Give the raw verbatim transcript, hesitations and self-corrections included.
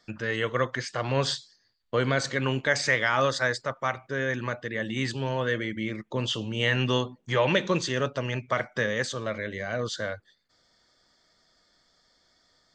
Yo creo que estamos hoy más que nunca cegados a esta parte del materialismo, de vivir consumiendo. Yo me considero también parte de eso, la realidad. O sea,